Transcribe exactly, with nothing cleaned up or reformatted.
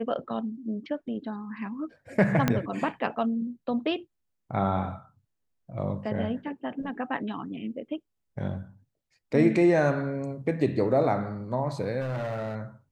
vợ con trước đi cho háo hức, xong rồi còn bắt cả con tôm tít. À, ok. Cái đấy chắc chắn là các bạn nhỏ nhà em sẽ thích. À. Cái Ừ. cái um, cái dịch vụ đó là nó sẽ uh,